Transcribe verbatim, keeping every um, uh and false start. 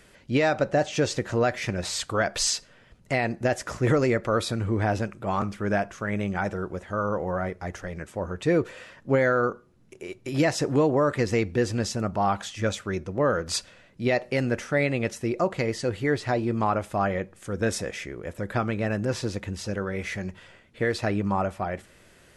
Yeah, but that's just a collection of scripts. And that's clearly a person who hasn't gone through that training either with her or I, I trained it for her too, where, yes, it will work as a business in a box, just read the words. Yet in the training, it's the, okay, so here's how you modify it for this issue. If they're coming in and this is a consideration, here's how you modify it.